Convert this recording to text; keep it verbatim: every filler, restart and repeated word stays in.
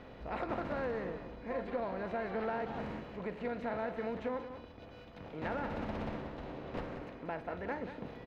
Vamos a ver. Let's go. Ya sabes, con like, suscripción se agradece mucho. Y nada, bastante nice.